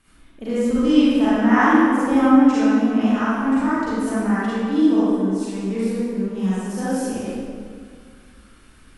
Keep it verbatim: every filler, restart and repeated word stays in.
It is believed that man on his downward journey may have contracted some magic evil from the strangers with whom he has associated.